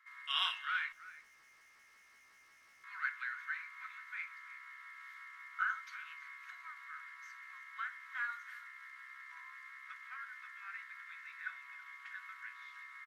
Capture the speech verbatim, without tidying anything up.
Oh, right. All right, player three, what'll it be? I'll take four words for one thousand. The part of the body between the elbow and the wrist.